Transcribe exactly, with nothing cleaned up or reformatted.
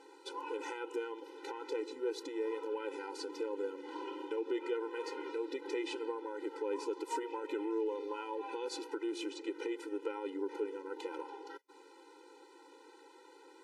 and have them contact U S D A and the White House and tell them, no big government, no dictation of our marketplace. Let the free market rule allow us as producers to get paid for the value we're putting on our cattle.